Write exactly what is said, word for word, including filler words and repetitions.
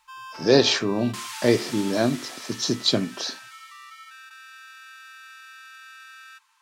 D acu ay tellamt tettettemt?